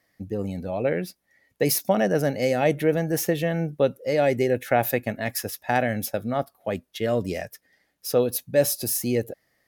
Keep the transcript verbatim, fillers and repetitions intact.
billion dollars. They spun it as an A I-driven decision, but A I data traffic and access patterns have not quite gelled yet. So it's best to see it